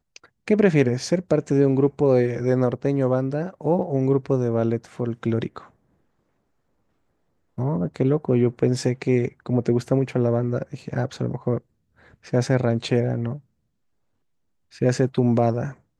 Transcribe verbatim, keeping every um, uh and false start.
¿Qué prefieres? ¿Ser parte de un grupo de, de norteño banda o un grupo de ballet folclórico? Oh, qué loco. Yo pensé que como te gusta mucho la banda, dije, ah, pues a lo mejor se hace ranchera, ¿no? Se hace tumbada.